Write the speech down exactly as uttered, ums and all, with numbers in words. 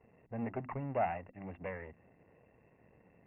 Then the good queen died and was buried.